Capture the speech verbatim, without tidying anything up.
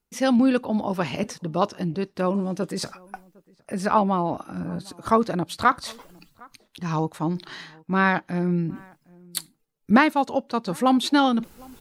Het is heel moeilijk om over het debat en de toon, want dat is, het is allemaal uh, groot en abstract. Daar hou ik van. Maar um, mij valt op dat de vlam snel in de